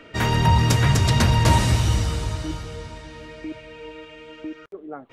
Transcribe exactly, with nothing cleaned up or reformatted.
lang.